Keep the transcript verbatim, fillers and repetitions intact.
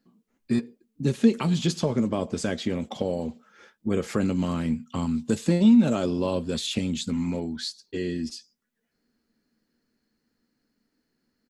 it, the thing, I was just talking about this actually on a call with a friend of mine. Um, the thing that I love that's changed the most is